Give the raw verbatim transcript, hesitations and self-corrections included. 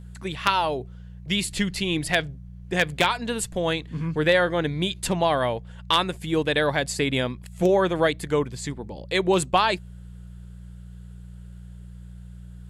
how these two teams have have gotten to this point mm-hmm. where they are going to meet tomorrow on the field at Arrowhead Stadium for the right to go to the Super Bowl. It was by